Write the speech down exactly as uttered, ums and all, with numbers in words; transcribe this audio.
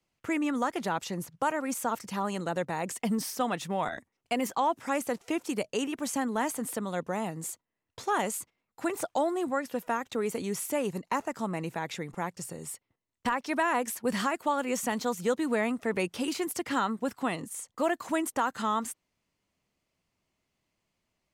premium luggage options, buttery soft Italian leather bags, and so much more. And is all priced at fifty to eighty percent less than similar brands. Plus, Quince only works with factories that use safe and ethical manufacturing practices. Pack your bags with high-quality essentials you'll be wearing for vacations to come with Quince. Go to quince dot com.